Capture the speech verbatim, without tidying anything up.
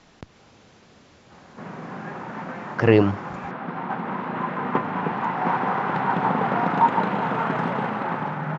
Крым.